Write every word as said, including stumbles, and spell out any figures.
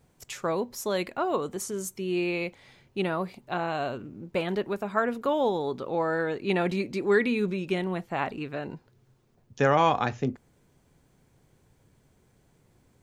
tropes like, oh, this is the, you know, uh, bandit with a heart of gold, or, you know, do you, do, where do you begin with that even? There are, I think,